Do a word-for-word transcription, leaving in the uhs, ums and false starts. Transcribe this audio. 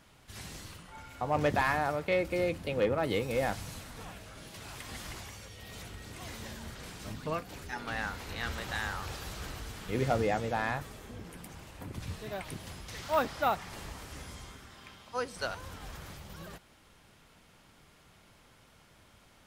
Không, meta cái cái trang bị của nó dễ nghĩ à. Phốt em mày à, em meta à. Hiểu bị hơi bị meta á. Ôi giời. Ôi giời.